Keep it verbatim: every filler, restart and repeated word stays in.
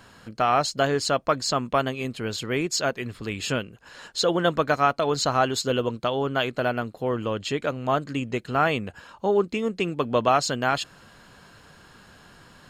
Taas dahil sa pagsampa ng interest rates at inflation. Sa unang pagkakataon sa halos dalawang taon na itala ng CoreLogic ang monthly decline o unti-unting pagbaba sa national